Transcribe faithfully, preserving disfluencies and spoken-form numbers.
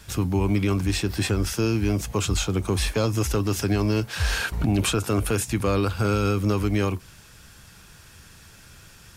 To było milion dwieście tysięcy, więc poszedł szeroko w świat. Został doceniony przez ten festiwal w Nowym Jorku.